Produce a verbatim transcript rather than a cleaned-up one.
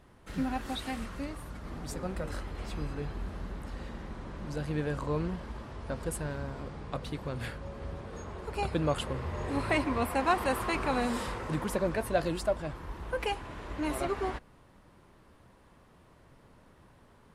Tu me rapprocherais du plus? cinquante-quatre, si vous voulez. Vous arrivez vers Rome, et après ça à pied quoi. Ok. Un peu de marche quoi. Ouais, bon ça va, ça se fait quand même. Et du coup le cinquante-quatre c'est l'arrêt juste après. Ok, merci voilà. beaucoup.